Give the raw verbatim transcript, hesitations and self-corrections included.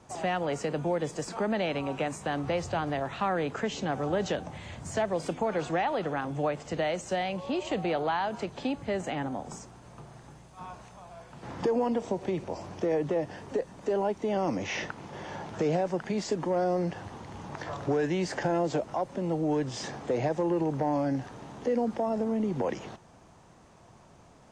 Families say the board is discriminating against them based on their Hare Krishna religion. Several supporters rallied around Voith today, saying he should be allowed to keep his animals. They're wonderful people. They're, they're, they're, they're like the Amish. They have a piece of ground where these cows are up in the woods. They have a little barn. They don't bother anybody.